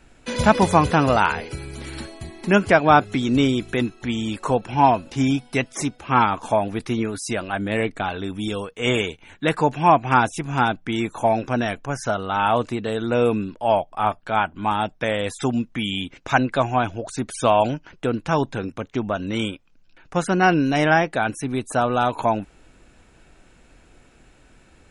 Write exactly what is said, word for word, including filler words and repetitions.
ถ้าผู้ฟังทั้งหลายเนื่องจากว่าปีนี้เป็นปีครบรอบที่เจ็ดสิบห้าของวิทยุเสียงอเมริกาหรือ วี โอ เอ และครบรอบห้าสิบห้าปีของแผนกภาษาลาวที่ได้เริ่มออกอากาศมาแต่ซุมปีหนึ่งพันเก้าร้อยหกสิบสองจนเท่าถึงปัจจุบันนี้เพราะฉะนั้นในรายการชีวิตชาวลาวของ